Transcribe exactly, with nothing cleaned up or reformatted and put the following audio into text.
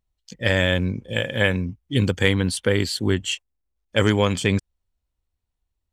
and and in the payment space, which everyone thinks